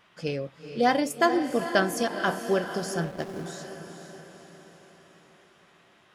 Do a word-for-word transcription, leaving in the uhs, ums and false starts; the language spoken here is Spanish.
Geo le ha restado importancia a Puerto Santa Cruz.